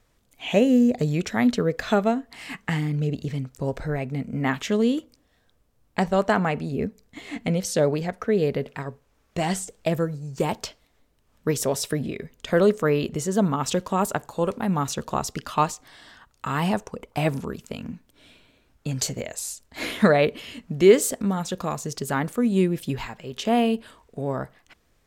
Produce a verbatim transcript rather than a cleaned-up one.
Hey, are you trying to recover and maybe even fall pregnant naturally? I thought that might be you. And if so, we have created our best ever yet resource for you. Totally free. This is a masterclass. I've called it my masterclass because I have put everything into this, right? This masterclass is designed for you if you have H A or